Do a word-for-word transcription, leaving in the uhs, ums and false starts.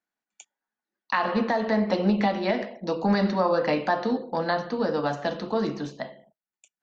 Argitalpen teknikariek dokumentu hauek aipatu, onartu edo baztertuko dituzte.